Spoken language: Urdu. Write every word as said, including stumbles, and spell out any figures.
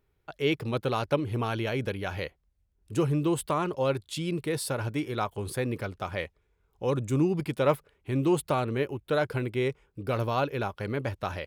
ایک متلاطم ہمالیائی دریا ہے جو ہندوستان اور چین کے سرحدی علاقوں سے نکلتا ہے اور جنوب کی طرف ہندوستان میں اتراکھنڈ کے گڑھوال علاقے میں بہتا ہے۔